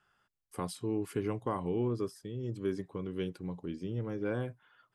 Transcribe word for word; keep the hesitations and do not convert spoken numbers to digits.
Faço feijão com arroz, assim, de vez em quando invento uma coisinha, mas é